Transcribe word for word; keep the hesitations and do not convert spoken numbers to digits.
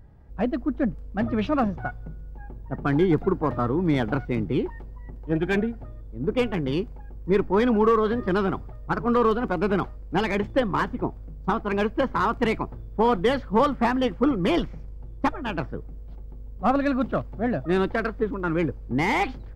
అయితే కూర్చోండి, మంచి విషయం రాసిస్తా. చెప్పండి, ఎప్పుడు పోతారు? మీ అడ్రస్ ఏంటి? ఎందుకండి? ఎందుకేంటండి? మీరు పోయిన మూడో రోజున చిన్నదినం, పదకొండో రోజున పెద్ద దినం, నెల గడిస్తే మాసికం, సంవత్సరం గడిస్తే సావత్రికం, four days whole family full meals. చెప్పండి అడ్రస్. లోపలికి వెళ్ళి కూర్చో. వెళ్ళు. నేను వచ్చి అడ్రస్ తీసుకుంటాను. వెళ్ళు. నెక్స్ట్.